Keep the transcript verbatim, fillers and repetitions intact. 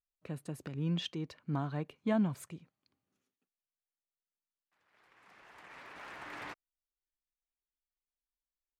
Orchesters Berlin steht Marek Janowski.